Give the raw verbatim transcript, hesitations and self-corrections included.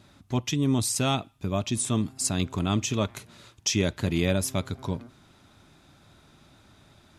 Počinjemo sa pevačicom Sanjko Namčilak, čija karijera svakako